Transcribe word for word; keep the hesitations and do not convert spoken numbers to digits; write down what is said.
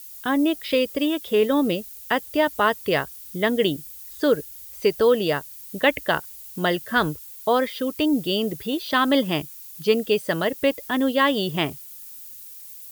अन्य क्षेत्रीय खेलों में अत्या पात्या, लंगड़ी, सुर, सितोलिया, गटका, मलखंभ और शूटिंग गेंद भी शामिल हैं, जिनके समर्पित अनुयायी हैं।